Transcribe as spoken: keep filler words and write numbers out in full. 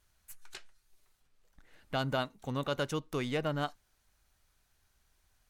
だんだんこの方ちょっと嫌だな。